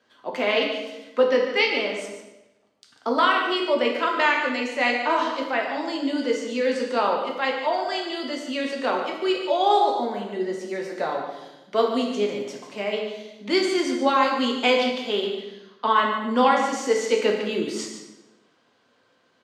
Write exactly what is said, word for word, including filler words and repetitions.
okay? But the thing is, a lot of people, they come back and they say, oh, if I only knew this years ago, if I only knew this years ago, if we all only knew this years ago, but we didn't, okay? This is why we educate on narcissistic abuse.